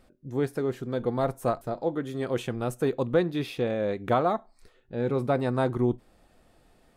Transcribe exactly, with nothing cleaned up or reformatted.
dwudziestego siódmego marca o godzinie osiemnastej odbędzie się gala rozdania nagród